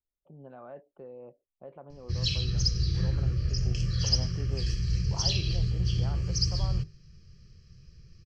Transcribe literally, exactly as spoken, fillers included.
ان الاوقات آه، هيطلع مني اوردرات بايظه، والعملاء هيشتكوا وهنعتذر، وعادي الدنيا هتمشي يعني. بس طبعا